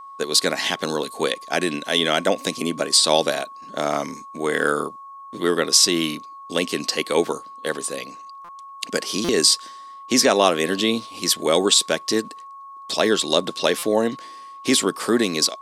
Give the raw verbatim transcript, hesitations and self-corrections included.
that was going to happen really quick. I didn't, you know, I don't think anybody saw that, um, where we were going to see Lincoln take over everything. But he is, he's got a lot of energy. He's well respected. Players love to play for him. His recruiting is